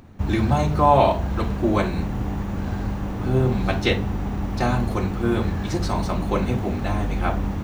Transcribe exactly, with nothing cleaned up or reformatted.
หรือไม่ก็รบกวนเพิ่มบัดเจ็ตจ้างคนเพิ่มอีกสักสองสามคนให้ผมได้ไหมครับ